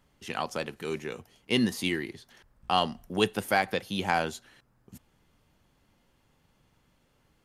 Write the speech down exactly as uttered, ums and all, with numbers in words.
outside of Gojo in the series, um, with the fact that he has